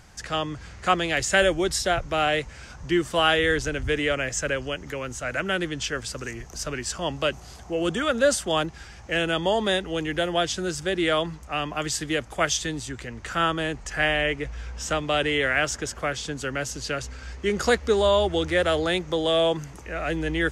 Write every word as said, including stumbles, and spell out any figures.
It's come coming. I said I would stop by, do flyers and a video, and I said I wouldn't go inside. I'm not even sure if somebody somebody's home, but what we'll do in this one, in a moment when you're done watching this video, um, obviously if you have questions, you can comment, tag somebody, or ask us questions, or message us. You can click below. We'll get a link below in the near